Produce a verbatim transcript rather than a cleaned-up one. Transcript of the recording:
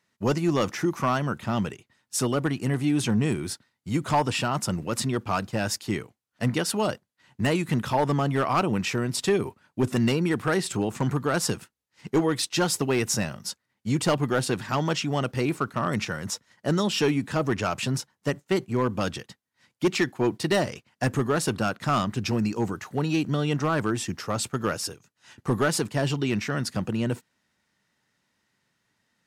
Whether you love true crime or comedy, celebrity interviews or news, you call the shots on what's in your podcast queue. And guess what? Now you can call them on your auto insurance too with the Name Your Price tool from Progressive. It works just the way it sounds. You tell Progressive how much you want to pay for car insurance, and they'll show you coverage options that fit your budget. Get your quote today at Progressive dot com to join the over twenty-eight million drivers who trust Progressive. Progressive Casualty Insurance Company and